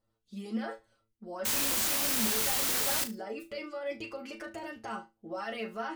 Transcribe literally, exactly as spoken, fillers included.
ಏನ washing machine ಮೂರ್ನಾಲ್ಕು life time warranty ಕೊಡ್ಲಿಕತ್ತಾರಂತ? ವಾರೇ ವಾ!